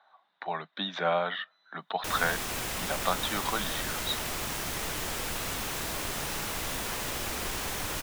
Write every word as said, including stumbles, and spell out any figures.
pour le paysage, le portrait et la peinture religieuse.